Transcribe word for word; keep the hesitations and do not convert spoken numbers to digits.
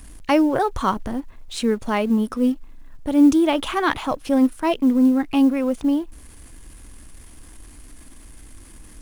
"I will, Papa," she replied meekly, "but indeed I cannot help feeling frightened when you are angry with me."